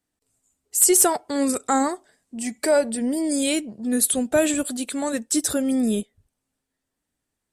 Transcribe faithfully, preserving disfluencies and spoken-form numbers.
six cent onze-un du code minier ne sont pas juridiquement des titres miniers.